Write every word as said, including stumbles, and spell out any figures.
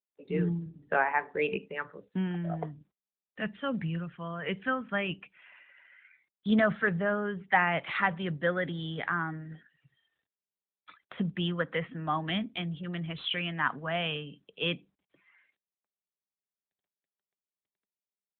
I do. Mm. So I have great examples. Mm. That's so beautiful. It feels like, you know, for those that had the ability um, to be with this moment in human history in that way, it